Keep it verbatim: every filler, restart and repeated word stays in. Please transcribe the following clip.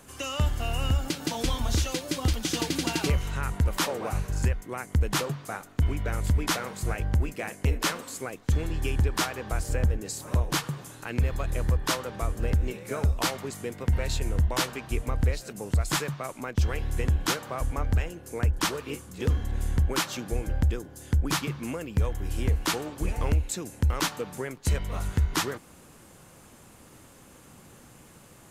Before I zip lock the dope out, we bounce, we bounce like we got an ounce. Like twenty-eight divided by seven is four. I never ever thought about letting it go. Always been professional, ball to get my vegetables. I sip out my drink, then rip out my bank like what it do. What you wanna do? We get money over here, fool. We own two. I'm the brim tipper. Brim